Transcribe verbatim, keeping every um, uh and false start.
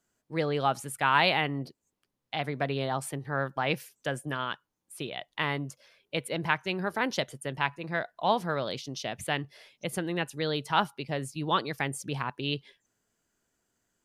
really loves this guy and everybody else in her life does not see it. And it's impacting her friendships. It's impacting her, all of her relationships. And it's something that's really tough because you want your friends to be happy,